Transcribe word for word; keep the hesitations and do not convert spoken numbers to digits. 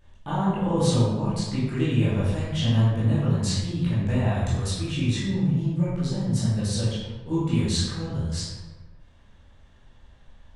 and also what degree of affection and benevolence he can bear to a species whom he represents under such odious colours.